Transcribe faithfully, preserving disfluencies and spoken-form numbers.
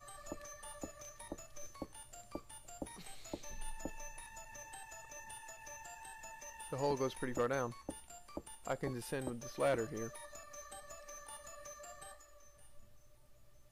The hole goes pretty far down. I can descend with this ladder here.